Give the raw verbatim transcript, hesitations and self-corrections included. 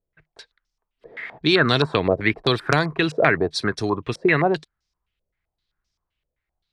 Vi enades om att Viktor Frankls arbetsmetod på senare